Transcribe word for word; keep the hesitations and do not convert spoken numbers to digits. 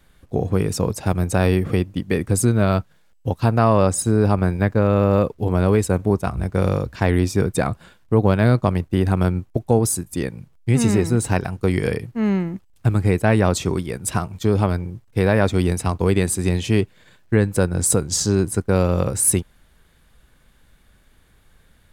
国会的时候，他们在会 debate。可是呢，我看到的是他们那个我们的卫生部长那个凯瑞是有讲，如果那个 committee 他们不够时间，因为其实也是才两个月而已，嗯，他们可以再要求延长，就是他们可以再要求延长多一点时间去认真的审视这个新